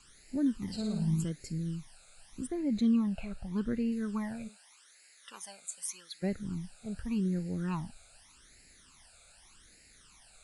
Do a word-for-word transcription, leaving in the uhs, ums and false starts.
One gentleman said to me, "Is there a genuine cap of Liberty you're wearing?" It was Aunt Cecile's red one, and pretty near wore out.